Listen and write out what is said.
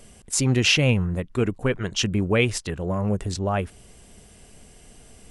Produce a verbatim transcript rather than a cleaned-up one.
It seemed a shame that good equipment should be wasted along with his life.